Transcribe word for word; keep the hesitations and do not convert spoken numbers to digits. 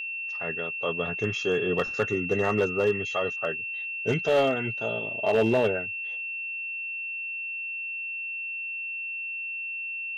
حاجة. طب هتمشي يبقى شكل الدنيا عاملة ازاي؟ مش عارف حاجة. انت انت على الله يعني.